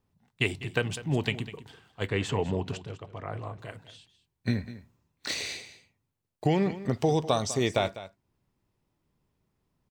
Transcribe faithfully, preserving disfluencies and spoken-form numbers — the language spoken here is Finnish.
kehittyy tämmöistä muutenkin aika isoa muutosta, joka parhaillaan on käynnissä. Mm-hmm. Kun me puhutaan siitä, että